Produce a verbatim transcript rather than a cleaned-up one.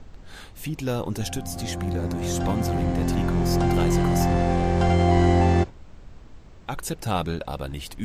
Fiedler unterstützt die Spieler durch Sponsoring der Trikots und Reisekosten. Akzeptabel, aber nicht